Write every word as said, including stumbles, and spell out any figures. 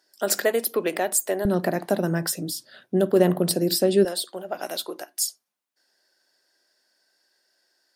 Els crèdits publicats tenen el caràcter de màxims, no podent concedir-se ajudes una vegada esgotats.